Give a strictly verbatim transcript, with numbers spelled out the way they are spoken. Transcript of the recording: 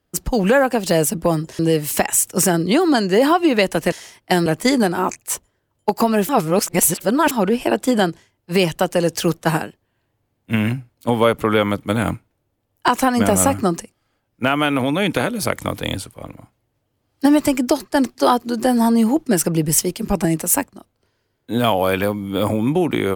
polare råkar förtälla sig på en fest. Och sen, jo men det har vi ju vetat hela tiden att. Och kommer det för har du hela tiden vetat eller trott det här? Mm. Och vad är problemet med det? Att han inte men, har sagt någonting. Nej men hon har ju inte heller sagt någonting i så fall. Va? Nej men jag tänker dottern, att den han är ihop med ska bli besviken på att han inte har sagt något. Ja, eller hon borde ju